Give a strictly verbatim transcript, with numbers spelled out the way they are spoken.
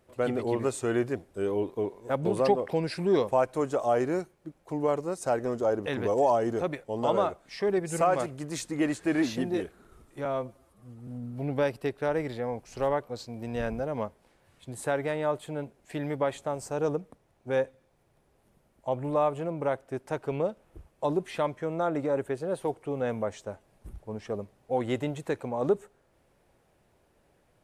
Ben gibi de orada gibi. söyledim. E, o, o, ya bu Ozan çok da, konuşuluyor. Fatih Hoca ayrı bir kulvarda, Sergen Hoca ayrı bir Elbette. kulvar. O ayrı. Tabii. Onlar ama ayrı. şöyle bir durum Sadece var. Sadece gidişli gelişleri Şimdi, gibi. Ya bunu belki tekrara gireceğim ama kusura bakmasın dinleyenler ama şimdi Sergen Yalçın'ın filmi baştan saralım ve Abdullah Avcı'nın bıraktığı takımı alıp Şampiyonlar Ligi arifesine soktuğunu en başta konuşalım. O yedinci takımı alıp